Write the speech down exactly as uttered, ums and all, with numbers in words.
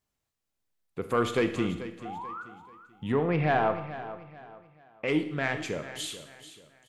The first eighteen. You only have eight matchups